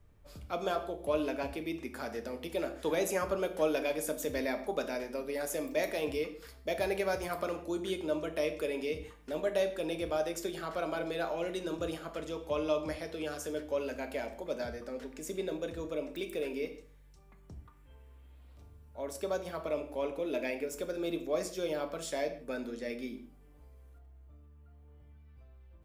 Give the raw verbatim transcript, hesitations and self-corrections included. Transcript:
अब मैं आपको कॉल लगा के भी दिखा देता हूँ, ठीक है ना। तो गाइस यहाँ पर मैं कॉल लगा के सबसे पहले आपको बता देता हूँ। तो यहाँ से हम बैक आएंगे, बैक आने के बाद यहाँ पर हम कोई भी एक नंबर टाइप करेंगे। नंबर टाइप करने के बाद एक तो यहाँ पर हमारा मेरा ऑलरेडी नंबर यहाँ पर जो कॉल लॉग में है, तो यहाँ से मैं कॉल लगा के आपको बता देता हूँ। तो किसी भी नंबर के ऊपर हम क्लिक करेंगे और उसके बाद यहाँ पर हम कॉल को लगाएंगे। उसके बाद मेरी वॉइस जो यहाँ पर शायद बंद हो जाएगी।